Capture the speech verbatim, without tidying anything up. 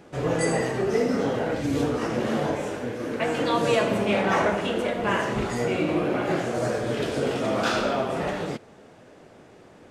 I think I'll be able to hear and I'll repeat it back to...